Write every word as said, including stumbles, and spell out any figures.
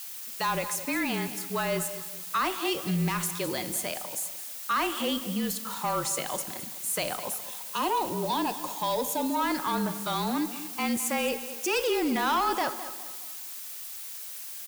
that experience was, I hate masculine sales. I hate used car salesman sales. I don't want to call someone on the phone and say, did you know that